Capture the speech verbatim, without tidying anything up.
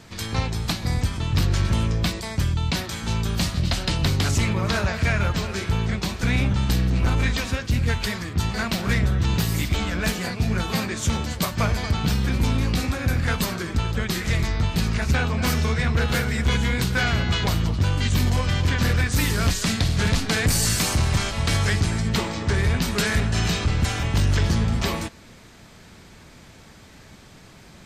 Nací en Guadalajara, donde yo encontré una preciosa chica que me enamoré. Viví en la llanura donde sus papás tenían una granja donde yo llegué. Cansado, muerto de hambre, perdido yo estaba cuando y su voz que me decía así: ven, ven, ven, ven, ven.